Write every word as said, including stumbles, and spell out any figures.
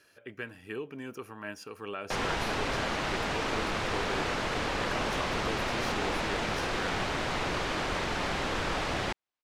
Ik ben heel benieuwd of er mensen, of er luisteraars zijn. Ik kan het